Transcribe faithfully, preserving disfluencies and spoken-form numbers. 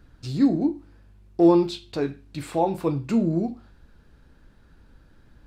you und die Form von du